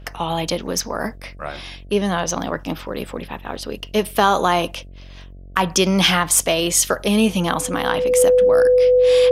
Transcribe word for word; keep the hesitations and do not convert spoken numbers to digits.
all I did was work. Right. Even though I was only working forty, forty-five hours a week. It felt like I didn't have space for anything else in my life except work.